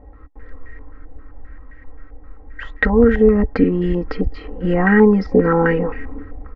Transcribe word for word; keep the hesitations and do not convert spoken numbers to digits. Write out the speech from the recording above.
Что же ответить, я не знаю.